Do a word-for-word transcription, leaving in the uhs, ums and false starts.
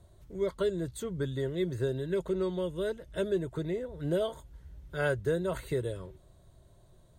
Waqil nettu belli imdanen akk n umaḍal am nekni neɣ ɛeddan-aɣ kra.